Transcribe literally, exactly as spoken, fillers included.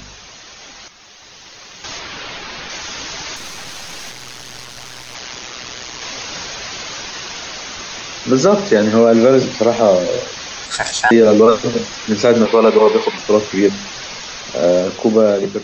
بالظبط، يعني هو الفاريز بصراحة شخصية الولد من ساعة ما اتولد وهو بياخد بطولات كبيرة. آه كوبا